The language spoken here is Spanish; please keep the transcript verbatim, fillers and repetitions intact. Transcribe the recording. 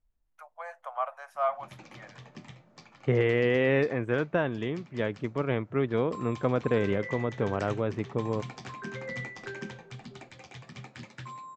Tú puedes tomar de esa agua si quieres. ¿Qué? ¿En serio tan limpia? Aquí, por ejemplo, yo nunca me atrevería como a tomar agua así como